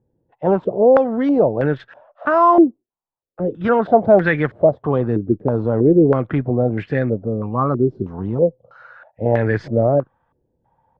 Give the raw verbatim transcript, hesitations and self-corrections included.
And it's all real. And it's how, uh, you know, sometimes I get frustrated because I really want people to understand that the, a lot of this is real, and it's not.